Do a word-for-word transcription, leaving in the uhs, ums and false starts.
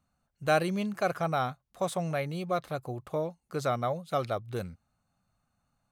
दारिमिन कारखाना फसंनायनि बाथ्राखौथ गोजानाव जालदाब दोन